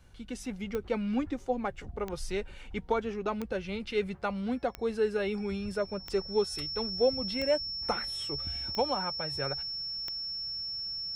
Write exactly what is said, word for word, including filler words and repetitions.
que, que esse vídeo aqui é muito informativo para você e pode ajudar muita gente a evitar muita coisas aí ruins acontecer com você. Então vamos diretaço. Vamos lá, rapaziada.